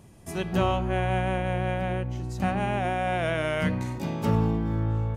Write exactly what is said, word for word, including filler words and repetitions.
The Dodge attack.